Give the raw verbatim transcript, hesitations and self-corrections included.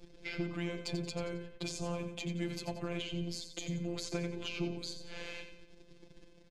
Should Rio Tinto decide to move its operations to more stable shores,